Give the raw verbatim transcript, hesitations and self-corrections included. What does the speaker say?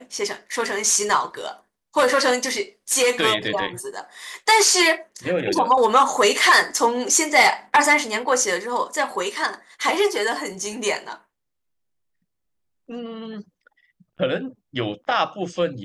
写成说成洗脑歌，或者说成就是接歌这样子的。但是为什么我们回看，从现在二三十年过去了之后再回看，还是觉得很经典呢？嗯，可能有大部分